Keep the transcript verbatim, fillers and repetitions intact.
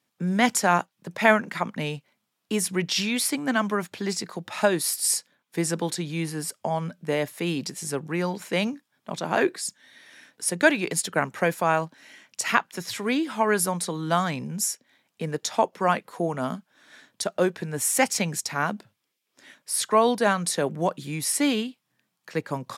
Meta, the parent company, is reducing the number of political posts visible to users on their feed. This is a real thing, not a hoax. So go to your Instagram profile, tap the three horizontal lines in the top right corner to open the Settings tab, scroll down to What You See, click on